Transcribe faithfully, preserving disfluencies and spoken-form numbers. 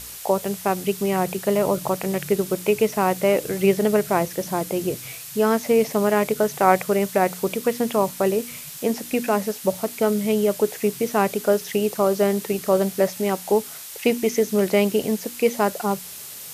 Cotton fabric में ये article है और कॉटन नट के दुपट्टे के साथ है, रीज़नेबल प्राइस के साथ है। ये यहाँ से समर आर्टिकल स्टार्ट हो रहे हैं फ्लैट फोर्टी परसेंट ऑफ वाले। इन सब की प्राइसेस बहुत कम है। ये आपको three piece articles three thousand three thousand plus में आपको थ्री पीसेस मिल जाएंगे। इन सब के साथ आप